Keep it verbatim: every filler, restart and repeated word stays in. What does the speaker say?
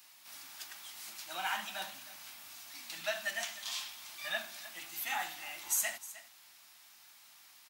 لو انا عندي مبنى المبنى ده تمام ارتفاع السقف